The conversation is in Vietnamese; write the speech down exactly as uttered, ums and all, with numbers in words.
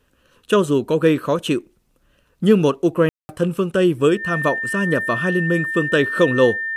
Cho dù có gây khó chịu, nhưng một Ukraine thân phương Tây với tham vọng gia nhập vào hai liên minh phương Tây khổng lồ